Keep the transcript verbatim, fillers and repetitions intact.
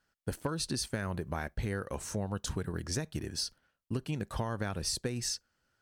The first is founded by a pair of former Twitter executives looking to carve out a space